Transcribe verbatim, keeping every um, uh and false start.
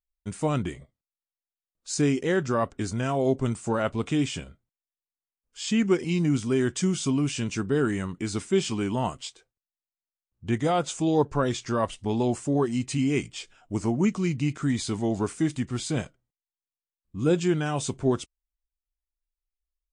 and funding. Say airdrop is now open for application. Shiba Inu's Layer two solution Tribarium is officially launched. DeGod's floor price drops below four E T H, with a weekly decrease of over fifty percent. Ledger now supports